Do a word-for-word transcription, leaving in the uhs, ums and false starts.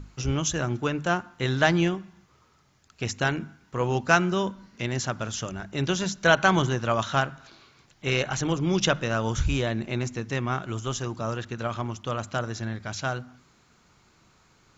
no se dan cuenta el daño que están provocando en esa persona. Entonces tratamos de trabajar, eh, hacemos mucha pedagogía en, en este tema, los dos educadores que trabajamos todas las tardes en el Casal,